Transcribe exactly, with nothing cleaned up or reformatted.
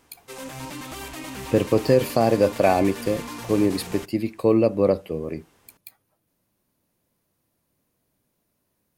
Per poter fare da tramite con i rispettivi collaboratori.